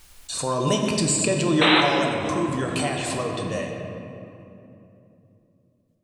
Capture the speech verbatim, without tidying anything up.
For a link to schedule your call and improve your cash flow today,